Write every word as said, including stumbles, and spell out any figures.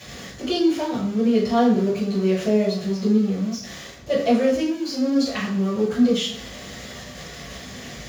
The king found, when he had time to look into the affairs of his dominions, that everything was in the most admirable condition.